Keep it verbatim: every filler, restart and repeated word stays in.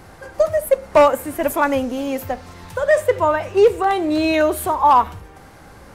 Todo esse povo, Cícero flamenguista, todo esse povo, Ivanilson, ó.